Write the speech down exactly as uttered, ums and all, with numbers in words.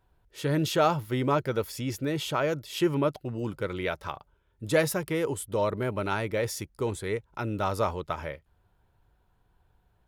شہنشاہ ویما کدفسیس نے شاید شیو مت قبول کر لیا تھا، جیسا کہ اس دور میں بنائے گئے سکوں سے اندازہ ہوتا ہے۔